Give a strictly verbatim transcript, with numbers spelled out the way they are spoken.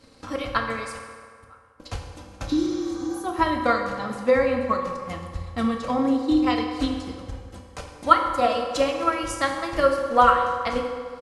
put it under his arm. He also had a garden that was very important to him, and which only he had a key to. One day, January suddenly goes blind, and